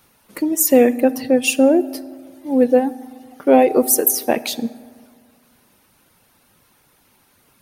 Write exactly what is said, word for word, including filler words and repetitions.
The Commissaire cut her short with a cry of satisfaction.